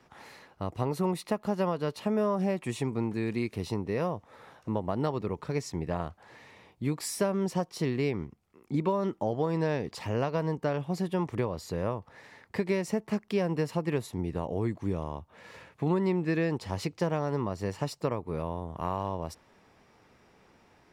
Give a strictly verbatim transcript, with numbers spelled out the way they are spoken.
아, 방송 시작하자마자 참여해 주신 분들이 계신데요. 한번 만나보도록 하겠습니다. 육삼사칠 님, 이번 어버이날 잘 나가는 딸 허세 좀 부려왔어요. 크게 세탁기 한 대 사드렸습니다. 어이구야. 부모님들은 자식 자랑하는 맛에 사시더라고요. 아, 왔